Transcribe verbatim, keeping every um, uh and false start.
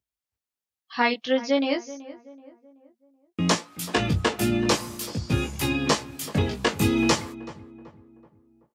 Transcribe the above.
Hydrogen is